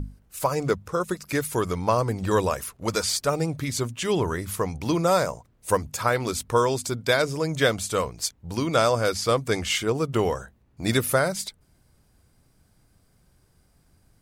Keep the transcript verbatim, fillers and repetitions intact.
Find the perfect gift for the mom in your life with a stunning piece of jewelry from Blue Nile. From timeless pearls to dazzling gemstones, Blue Nile has something she'll adore. Need it fast?